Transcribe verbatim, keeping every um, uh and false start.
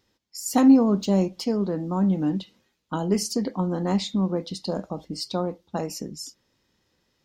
Samuel J. Tilden Monument are listed on the National Register of Historic Places.